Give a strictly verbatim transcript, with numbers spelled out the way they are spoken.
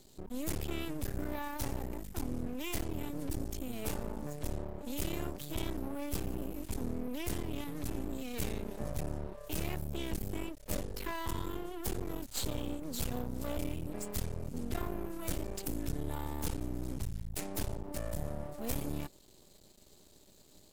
You can cry a million tears, you can wait a million years. If you think the time will change your ways, don't wait too long. When you